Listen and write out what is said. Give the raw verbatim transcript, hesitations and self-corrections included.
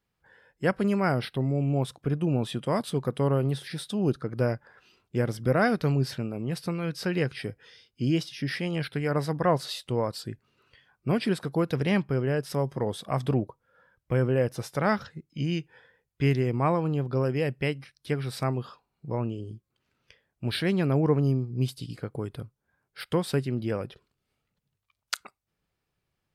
Я понимаю, что мой мозг придумал ситуацию, которая не существует. Когда я разбираю это мысленно, мне становится легче, и есть ощущение, что я разобрался с ситуацией. Но через какое-то время появляется вопрос, а вдруг? Появляется страх и перемалывание в голове опять тех же самых волнений. Мышление на уровне мистики какой-то. Что с этим делать?